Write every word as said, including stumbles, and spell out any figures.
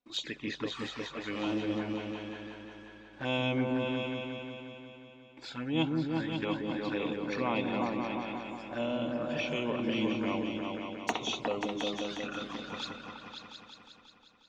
Sticky stuff everywhere. Um, so yeah, there you go. It's a little dry now. Uh, I'll show you what I mean about stones.